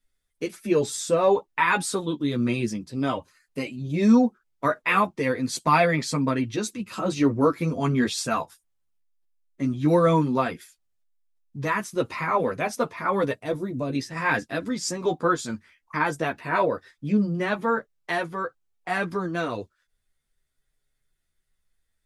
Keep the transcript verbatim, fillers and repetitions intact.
It feels so absolutely amazing to know that you are out there inspiring somebody just because you're working on yourself and your own life. That's the power. That's the power that everybody has. Every single person has that power. You never, ever, ever know